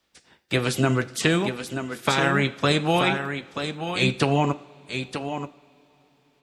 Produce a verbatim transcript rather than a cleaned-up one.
Give us number two. Give us number two. Fiery Playboy. Fiery Playboy. Eight to one. Eight to one.